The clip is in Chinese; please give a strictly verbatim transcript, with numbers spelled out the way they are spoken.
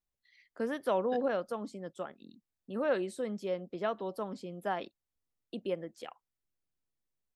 可是走路会有重心的转移，你会有一瞬间比较多重心在一边的脚。